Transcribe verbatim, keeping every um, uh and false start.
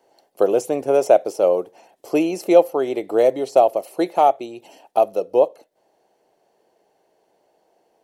for listening to this episode. Please feel free to grab yourself a free copy of the book